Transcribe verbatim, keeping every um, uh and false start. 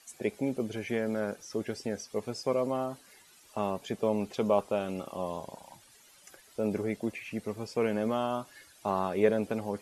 striktní, protože žijeme současně s profesorama a přitom třeba ten, ten druhý klučičí profesory nemá a jeden ten